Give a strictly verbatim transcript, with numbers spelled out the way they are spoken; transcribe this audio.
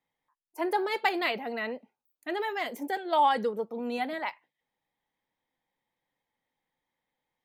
ฉันจะไม่ไปไหนทางนั้นฉันจะไม่ไปไหนฉันจะรออยู่ตรงนี้นี่แหละ